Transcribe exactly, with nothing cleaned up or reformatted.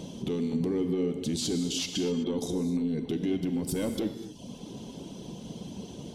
τον πρόεδρο της Ένωσης Ξένων Τόχων, τον κύριο Τιμοθεάτο,